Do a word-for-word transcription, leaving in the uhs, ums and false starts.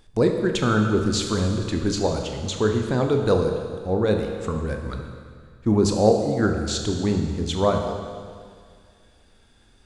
Blake returned with his friend to his lodgings, where he found a billet already from Redmond, who was all eagerness to wing his rival.